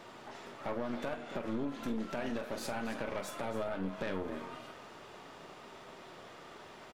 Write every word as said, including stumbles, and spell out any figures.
aguantat per l'últim tall de façana que restava en peu.